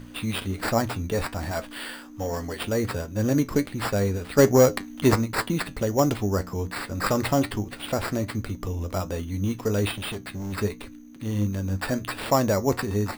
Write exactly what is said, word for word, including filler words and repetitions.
choose the exciting guest I have, more on which later, then let me quickly say that Threadwork is an excuse to play wonderful records and sometimes talk to fascinating people about their unique relationship to music in an attempt to find out what it is